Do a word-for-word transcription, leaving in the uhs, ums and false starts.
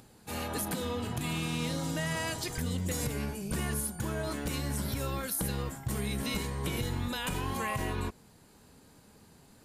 It's gonna be a magical day. This world is yours, so breathe it in, my friend.